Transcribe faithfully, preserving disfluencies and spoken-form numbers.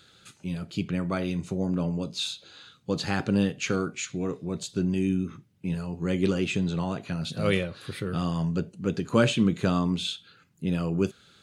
you know, keeping everybody informed on what's what's happening at church, what what's the new, you know, regulations and all that kind of stuff. Oh yeah, for sure. Um, but but the question becomes, you know, with